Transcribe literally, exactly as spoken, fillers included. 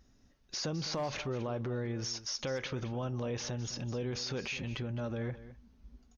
Some software libraries start with one license and later switch into another.